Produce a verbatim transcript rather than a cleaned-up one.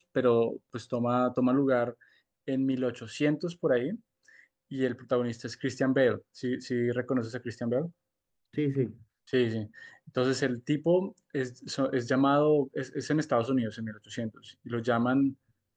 pero pues toma, toma lugar en mil ochocientos por ahí, y el protagonista es Christian Bale. ¿Sí, sí reconoces a Christian Bale? Sí, sí. Sí, sí. Entonces el tipo es, so- es llamado, es, es en Estados Unidos en mil ochocientos, y lo llaman